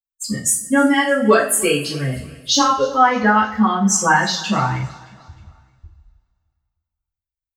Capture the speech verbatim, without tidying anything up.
No matter what stage you're in, Shopify dot com slash try.